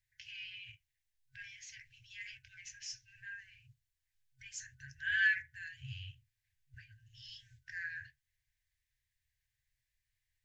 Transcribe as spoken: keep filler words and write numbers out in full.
que vaya a ser mi viaje por esa zona de, de Santa Marta, de, bueno, Inca,